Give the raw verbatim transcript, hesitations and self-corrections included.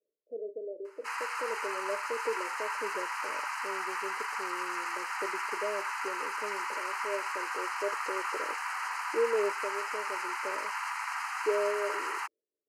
Para el escenario perfecto le tomo la foto y la saco y ya está. Eh, yo siento que las películas tienen como un trabajo bastante fuerte detrás y me gusta mucho el resultado. Yo